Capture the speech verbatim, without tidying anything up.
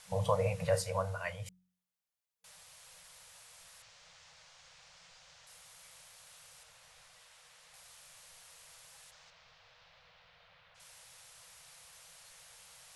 工作里面比较喜欢哪一些？